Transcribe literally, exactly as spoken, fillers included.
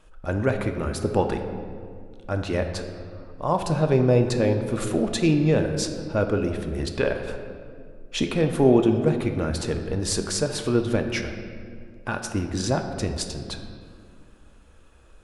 and recognise the body. And yet, after having maintained for fourteen years her belief in his death, she came forward and recognised him in the successful adventure at the exact instant